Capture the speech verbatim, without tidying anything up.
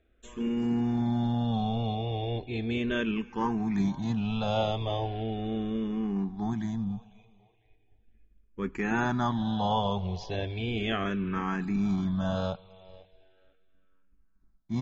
السوء من القول إلا من ظلم وكان الله سميعا عليما.